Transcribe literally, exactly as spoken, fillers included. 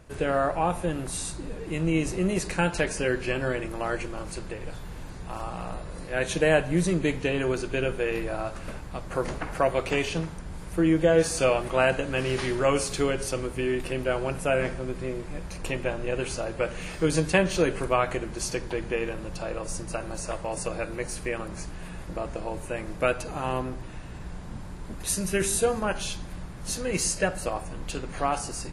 There are often, in these, in these contexts that are generating large amounts of data. Uh, I should add, using big data was a bit of a, uh, a prov provocation for you guys, so I'm glad that many of you rose to it. Some of you came down one side and some of you came down the other side. But it was intentionally provocative to stick big data in the title, since I myself also had mixed feelings about the whole thing. But um, since there's so much, so many steps often to the processing